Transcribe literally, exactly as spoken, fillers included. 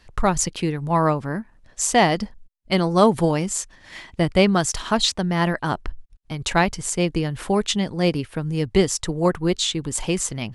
Prosecutor, moreover, said, in a low voice, that they must hush the matter up and try to save the unfortunate lady from the abyss toward which she was hastening.